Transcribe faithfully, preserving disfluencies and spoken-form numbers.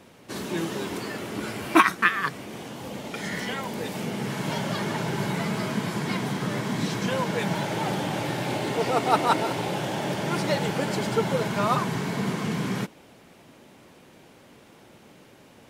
Stupid. Stupid. Stupid. Just getting your pictures took with a car.